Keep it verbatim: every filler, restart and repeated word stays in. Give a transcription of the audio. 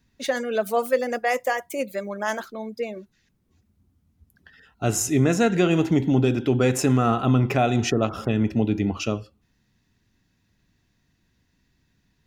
שלנו לבוא ולנבא את העתיד, ומול מה אנחנו עומדים. אז עם איזה אתגרים את מתמודדת, או בעצם המנכ"לים שלך מתמודדים עכשיו?